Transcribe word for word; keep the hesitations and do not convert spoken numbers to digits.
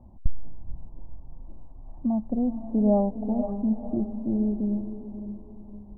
смотреть сериал кухня все серии